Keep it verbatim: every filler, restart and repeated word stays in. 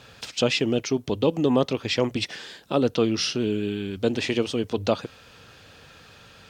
w czasie meczu. Podobno ma trochę siąpić, ale to już yy, będę siedział sobie pod dachem